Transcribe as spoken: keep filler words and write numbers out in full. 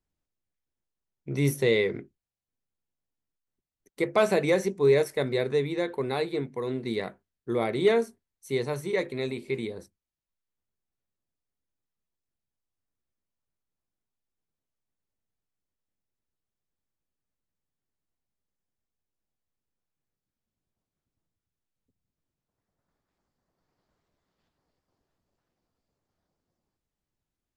Dice, ¿qué pasaría si pudieras cambiar de vida con alguien por un día? ¿Lo harías? Si es así, ¿a quién elegirías?